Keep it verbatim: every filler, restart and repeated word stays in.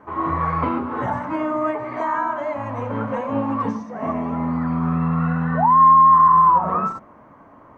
Left me without anything to say.